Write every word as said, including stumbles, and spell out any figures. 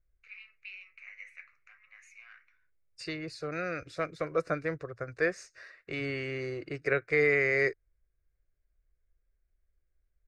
que impiden que haya esta contaminación. Sí, son, son, son bastante importantes y, y creo que